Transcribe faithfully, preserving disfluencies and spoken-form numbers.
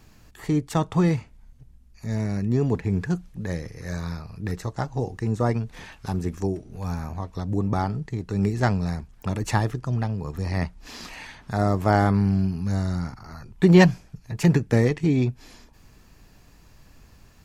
khi cho thuê uh, như một hình thức để uh, để cho các hộ kinh doanh làm dịch vụ uh, hoặc là buôn bán thì tôi nghĩ rằng là nó đã trái với công năng của vỉa hè. Uh, và uh, tuy nhiên trên thực tế thì